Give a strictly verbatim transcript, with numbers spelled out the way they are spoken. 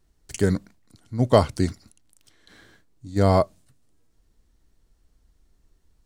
nukahti ja